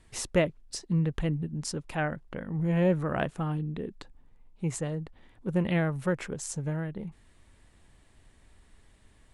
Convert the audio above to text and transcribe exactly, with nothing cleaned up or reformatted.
respect independence of character wherever I find it," he said, with an air of virtuous severity.